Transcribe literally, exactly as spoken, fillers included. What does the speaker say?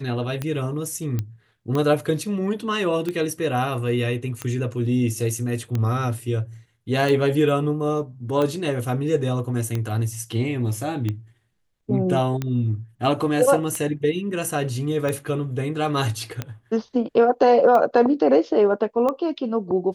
ela vai virando assim, uma traficante muito maior do que ela esperava, e aí tem que fugir da polícia, aí se mete com máfia, e aí vai virando uma bola de neve. A família dela começa a entrar nesse esquema, sabe? Sim. Então, ela começa Eu, uma série bem engraçadinha e vai ficando bem dramática. assim, eu até, eu até me interessei, eu até coloquei aqui no Google